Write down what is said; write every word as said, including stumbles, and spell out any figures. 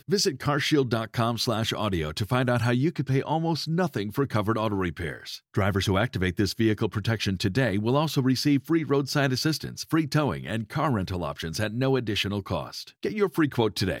Visit carshield.com slash audio to find out how you could pay almost nothing for covered auto repairs. Drivers who activate this vehicle protection today will also receive free roadside assistance, free towing, and car rental options at no additional cost. Get your free quote today